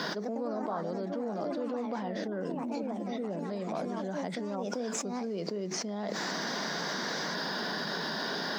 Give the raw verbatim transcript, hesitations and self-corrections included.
你的工作能保留得住呢？最终不还是还是人类嘛，就是还是要和自己最亲爱的。